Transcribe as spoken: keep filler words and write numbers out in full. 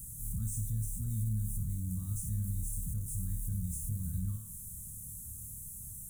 I suggest leaving them for being last enemies to kill to make them despawn and not